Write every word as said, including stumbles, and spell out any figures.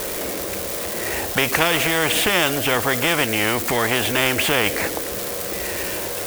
because your sins are forgiven you for his name's sake.